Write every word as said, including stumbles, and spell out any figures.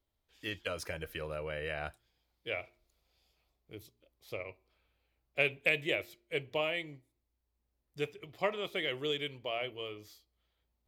It does kind of feel that way, yeah. Yeah. It's so, and and yes, and buying, the part of the thing I really didn't buy was